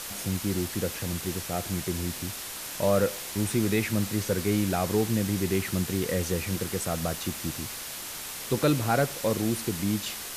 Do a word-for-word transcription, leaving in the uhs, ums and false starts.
सिंह की रूसी रक्षा मंत्री के साथ मीटिंग हुई थी और रूसी विदेश मंत्री सर्गेई लावरोव ने भी विदेश मंत्री एस जयशंकर के साथ बातचीत की थी। तो कल भारत और रूस के बीच